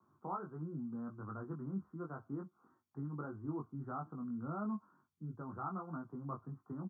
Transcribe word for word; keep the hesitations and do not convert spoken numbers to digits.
histórias, hein, né, na verdade é bem antiga a H Q, tem no Brasil aqui já, se eu não me engano, então já não, né, tem bastante tempo,